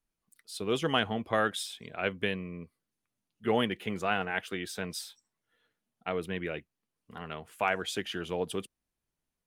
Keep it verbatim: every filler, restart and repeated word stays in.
so those are my home parks. I've been going to Kings Island actually since I was maybe like, I don't know, five or six years old. So it's